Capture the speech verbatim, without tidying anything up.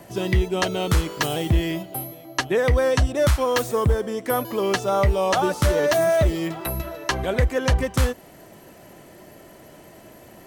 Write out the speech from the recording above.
and you gonna make my day. The way you dey pose, so baby come close, I'll love this shit to stay. You lick it, lick it.